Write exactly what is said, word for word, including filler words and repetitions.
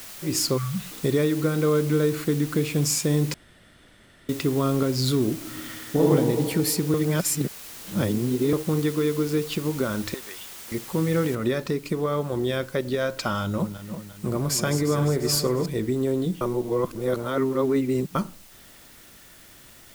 Bisolo erya Uganda Wildlife Education Center litibwanga zoo wabula ne likyusibwa bingaasi ayingira ku njegoyego z'ekibuga Ntebe. Ekkuumiro lino lyateekebwawo mu myaka gya ttaano nga musangibwamu ebisolo, ebinyonyi, amugolo, n'alula w'ebimba